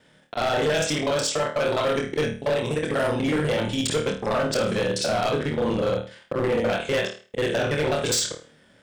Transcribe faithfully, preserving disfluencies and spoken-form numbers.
Uh, yes, he was struck by a lot of the good plane hit the ground near him. He took the brunt of it. Uh, other people in the arena got hit. It, I think it left a